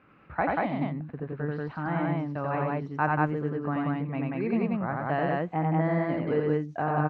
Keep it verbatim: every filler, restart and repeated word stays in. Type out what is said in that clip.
depression for the first time. So I just obviously was going through my, my grieving process, and then it was uh,